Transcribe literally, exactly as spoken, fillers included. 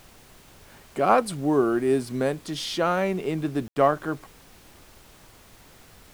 God's word is meant to shine into the darker